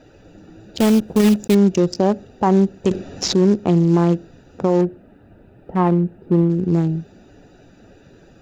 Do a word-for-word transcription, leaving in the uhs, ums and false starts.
Chen Kun-Sing Joseph, Tan Teck Soon, and Michael Tan Kim Nei.